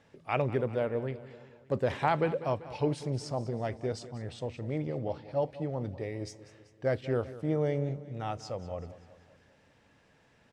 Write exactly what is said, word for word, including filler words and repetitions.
I don't get up that early, but the habit of posting something like this on your social media will help you on the days that you're feeling not so motivated.